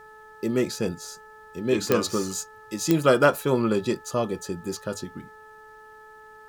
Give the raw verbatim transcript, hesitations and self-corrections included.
it makes sense. It makes it sense because it seems like that film legit targeted this category.